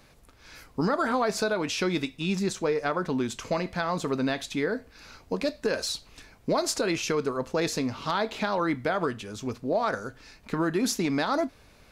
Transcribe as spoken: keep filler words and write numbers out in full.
Remember how I said I would show you the easiest way ever to lose twenty pounds over the next year? Well, get this. One study showed that replacing high-calorie beverages with water can reduce the amount of